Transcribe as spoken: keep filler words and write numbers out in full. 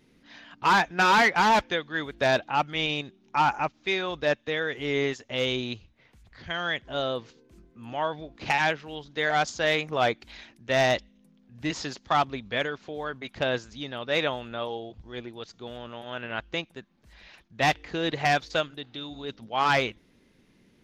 I no, I, I have to agree with that. I mean, I, I feel that there is a current of Marvel casuals, dare I say, like that this is probably better for, because, you know, they don't know really what's going on. And I think that that could have something to do with why it